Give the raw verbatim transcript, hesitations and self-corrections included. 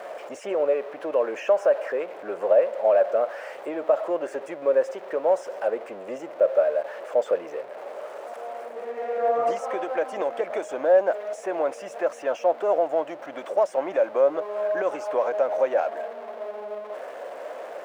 Ici, on est plutôt dans le chant sacré, le vrai, en latin, et le parcours de ce tube monastique commence avec une visite papale. François Lizen. Disque de platine en quelques semaines, ces moines cisterciens chanteurs ont vendu plus de trois cent mille albums. Leur histoire est incroyable.